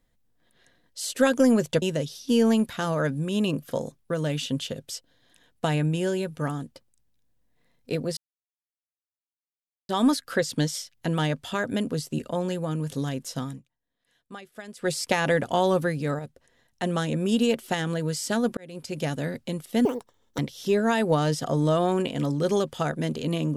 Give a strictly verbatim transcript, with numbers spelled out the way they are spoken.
Struggling with Depression, The Healing Power of Meaningful Relationships by Amelia Bront. It was almost Christmas, and my apartment was the only one with lights on. My friends were scattered all over Europe, and my immediate family was celebrating together in Finland. And here I was, alone in a little apartment in England.